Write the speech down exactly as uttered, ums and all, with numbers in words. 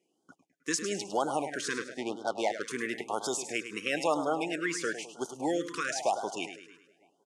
This means one hundred percent of students have the opportunity to participate in hands-on learning and research with world-class faculty.